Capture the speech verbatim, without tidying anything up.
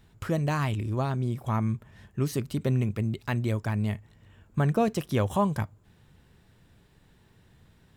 เพื่อนได้หรือว่ามีความรู้สึกที่เป็นหนึ่งเป็นอันเดียวกันเนี่ยมันก็จะเกี่ยวข้องกับ